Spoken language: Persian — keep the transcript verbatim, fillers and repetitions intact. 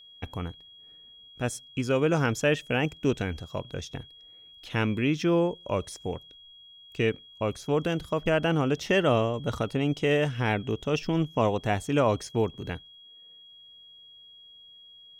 نکنن. پس ایزابل و همسرش فرانک دو تا انتخاب داشتن، کمبریج و آکسفورد، که آکسفورد انتخاب کردن. حالا چرا؟ به خاطر اینکه هر دوتاشون فارغ التحصیل آکسفورد بودن.